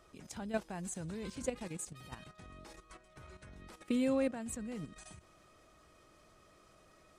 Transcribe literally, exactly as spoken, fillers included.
저녁 방송을 시작하겠습니다. 브이오에이 방송은